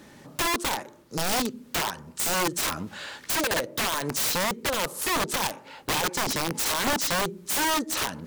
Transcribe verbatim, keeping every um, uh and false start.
都在以短资长，借短期的负债来进行长期资产